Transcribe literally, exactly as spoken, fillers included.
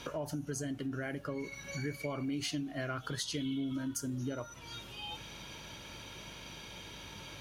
are often present in radical Reformation-era Christian movements in Europe.